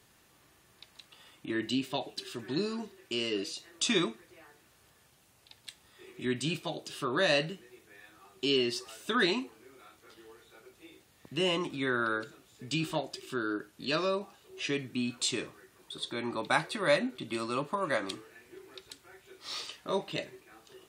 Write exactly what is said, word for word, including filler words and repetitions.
Your default for blue is two. Your default for red is three. Then your default for yellow should be two. So let's go ahead and go back to red to do a little programming. Okay.